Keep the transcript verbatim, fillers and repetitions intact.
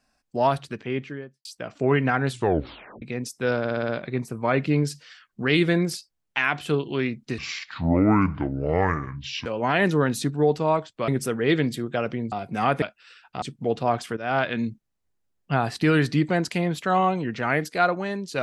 lost to the Patriots, the 49ers oh. against the against the Vikings. Ravens absolutely destroyed the Lions. The Lions were in Super Bowl talks, but I think it's the Ravens who got to be uh, now I think uh, Super Bowl talks for that. And uh, Steelers defense came strong. Your Giants got to win. So